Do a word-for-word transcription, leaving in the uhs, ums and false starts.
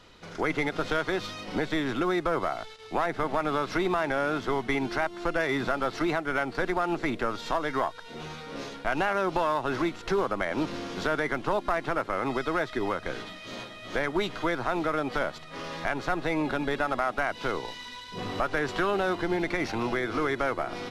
Waiting at the surface, Missus Louis Bova, wife of one of the three miners who have been trapped for days under three hundred thirty-one feet of solid rock. A narrow bore has reached two of the men, so they can talk by telephone with the rescue workers. They're weak with hunger and thirst, and something can be done about that too. But there's still no communication with Louis Bova.